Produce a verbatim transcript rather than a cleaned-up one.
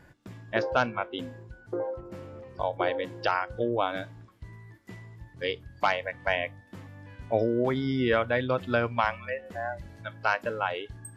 แอสตันมาตินต่อไปเป็นจากัวนะเฮ้ยไฟแปลกๆโอ้ยเราได้รถเลอมังเล่นแล้วน้ำตาจะไหล